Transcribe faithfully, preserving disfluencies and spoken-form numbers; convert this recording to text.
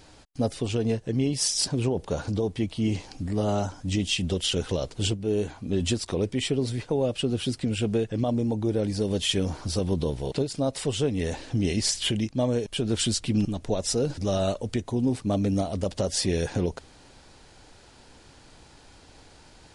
na tworzenie miejsc w żłobkach do opieki dla dzieci do trzech lat, żeby dziecko lepiej się rozwijało, a przede wszystkim, żeby mamy mogły realizować się zawodowo. To jest na tworzenie miejsc, czyli mamy przede wszystkim na płace dla opiekunów, mamy na adaptację lokalną.